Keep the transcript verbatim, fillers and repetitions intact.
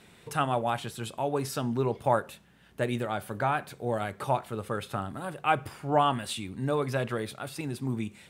Time I watch this, there's always some little part that either I forgot or I caught for the first time. And I've, I promise you, no exaggeration, I've seen this movie